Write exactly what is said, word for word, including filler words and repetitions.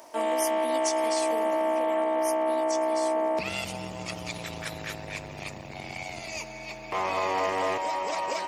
Vamos beat, cachorro. Vamos beat, cachorro.